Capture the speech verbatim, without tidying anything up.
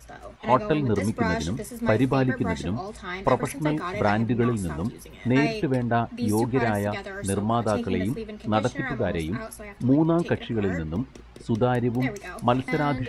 hotel നിർമ്മിക്കുന്നതിനും പരിപാലിക്കുന്നതിനും professional ബ്രാൻഡുകളിൽ നിന്നും നേരിട്ട് വേണ്ട യോഗ്യരായ നിർമ്മാതാക്കളെയും നടത്തിപ്പുകാരെയും മൂന്നാം കക്ഷികളിൽ നിന്നും സുതാര്യവും മത്സരാധിഷ്ഠിത